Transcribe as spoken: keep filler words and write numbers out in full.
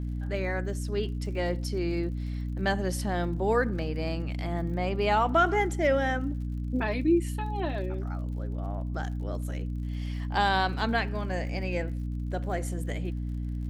there this week to go to the Methodist Home board meeting, and maybe I'll bump into him. Maybe so. I probably won't, but we'll see. Um, I'm not going to any of the places that he